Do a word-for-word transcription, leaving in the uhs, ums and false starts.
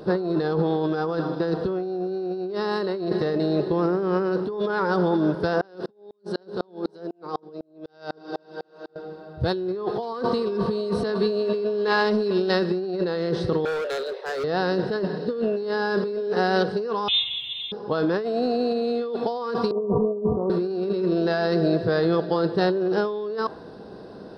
بينه مودة يا ليتني كنت معهم فأفوز فوزا عظيما فليقاتل في سبيل الله الذين يشرون الحياة الدنيا بالآخرة ومن يقاتل في سبيل الله فيقتل أو يقتل